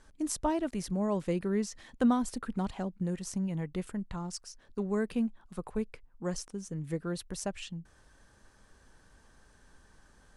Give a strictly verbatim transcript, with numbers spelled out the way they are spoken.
In spite of these moral vagaries, the master could not help noticing in her different tasks the working of a quick, restless, and vigorous perception.